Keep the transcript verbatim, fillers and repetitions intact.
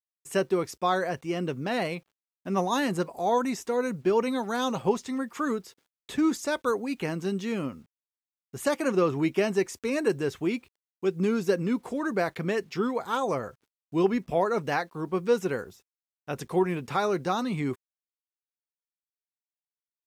set to expire at the end of May, and the Lions have already started building around hosting recruits two separate weekends in June. The second of those weekends expanded this week with news that new quarterback commit Drew Aller will be part of that group of visitors. That's according to Tyler Donahue.